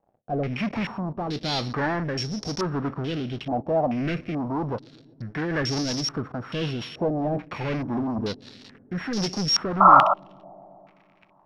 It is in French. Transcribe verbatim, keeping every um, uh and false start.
Alors du coup, si vous ne parlez pas afghan, ben, je vous propose de découvrir le documentaire Nothing Good de la journaliste française Sonia Kronlund. Ici, on découvre Salim.